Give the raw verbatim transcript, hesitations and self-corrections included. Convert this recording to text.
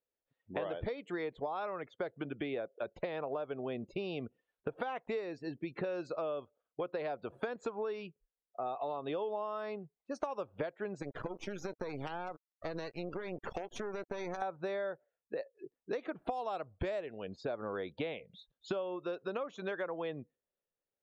And right. the Patriots, while I don't expect them to be a, a ten, eleven win team, the fact is, is because of what they have defensively, uh, along the O-line, just all the veterans and coaches that they have, and that ingrained culture that they have there, they, they could fall out of bed and win seven or eight games. So the, the notion they're going to win